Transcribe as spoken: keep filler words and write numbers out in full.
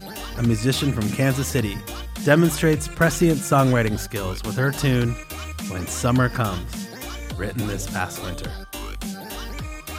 a musician from Kansas City, demonstrates prescient songwriting skills with her tune, When Summer Comes, written this past winter.